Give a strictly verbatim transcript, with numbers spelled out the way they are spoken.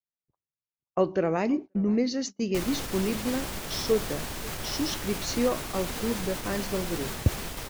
El treball només estigué disponible sota subscripció al club de fans del grup.